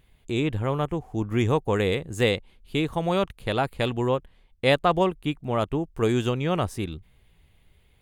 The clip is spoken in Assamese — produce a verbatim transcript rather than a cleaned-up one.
এই ধাৰণাটো সুদৃঢ় কৰে যে সেই সময়ত খেলা খেলবোৰত এটা বল কিক মৰাটো প্ৰয়োজনীয় নাছিল।